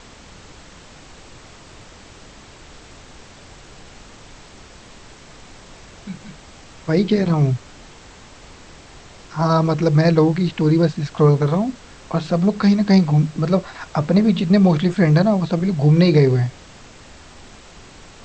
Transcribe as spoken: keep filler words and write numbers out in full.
वही कह रहा हूँ। हाँ मतलब मैं लोगों की स्टोरी बस स्क्रॉल कर रहा हूँ, और सब लोग कहीं ना कहीं घूम मतलब अपने भी जितने मोस्टली फ्रेंड है ना वो सभी लोग घूमने ही गए हुए हैं।